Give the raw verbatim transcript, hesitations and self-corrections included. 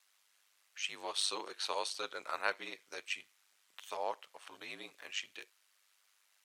She was so exhausted and unhappy that she thought of leaving, and she did.